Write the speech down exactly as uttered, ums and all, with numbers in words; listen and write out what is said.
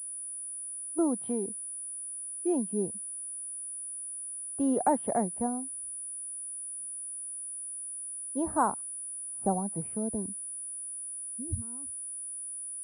录制韵韵第二十二章。你好，小王子说道。你好。